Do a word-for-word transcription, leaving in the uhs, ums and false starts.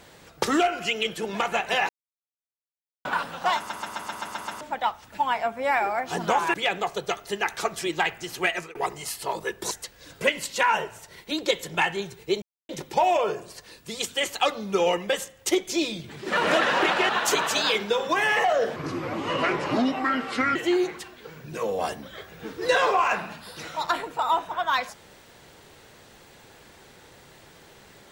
plunging into Mother Earth. That's orthodox point of view, isn't it? We are not orthodox in a country like this where everyone is solid. Prince Charles, he gets married in Paul's. This this enormous titty. The biggest titty in the world. And who makes it? No one. No one! Well, I, I, I, I,